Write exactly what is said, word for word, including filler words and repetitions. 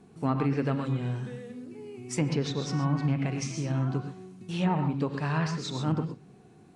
Com a brisa da manhã, senti as suas mãos me acariciando e ao me tocar, sussurrando: